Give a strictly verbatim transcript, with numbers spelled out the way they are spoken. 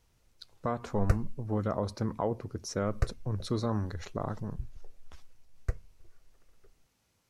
Batum wurde aus dem Auto gezerrt und zusammengeschlagen.